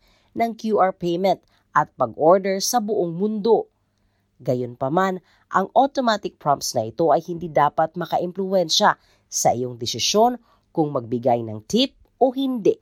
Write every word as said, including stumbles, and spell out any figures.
ng Q R payment at pag-order sa buong mundo. Gayunpaman, ang automatic prompts na ito ay hindi dapat maka-impluwensya sa iyong desisyon kung magbigay ng tip o hindi.